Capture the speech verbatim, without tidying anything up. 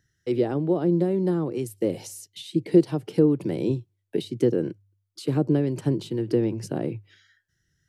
Yeah, and what I know now is this. She could have killed me, but she didn't. She had no intention of doing so.